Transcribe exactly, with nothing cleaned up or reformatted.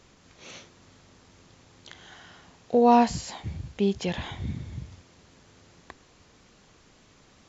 уаз питер